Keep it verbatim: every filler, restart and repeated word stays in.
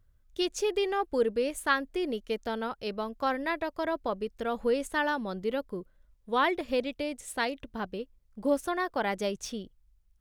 କିଛିଦିନ ପୂର୍ବେ ଶାନ୍ତିନିକେତନ ଏବଂ କର୍ଣ୍ଣାଟକର ପବିତ୍ର ହୋଏଶାଳା ମନ୍ଦିରକୁ ୱାର୍ଲଡ ହେରିଟେଜ୍ ସାଇଟ୍ ଭାବେ ଘୋଷଣା କରାଯାଇଛି ।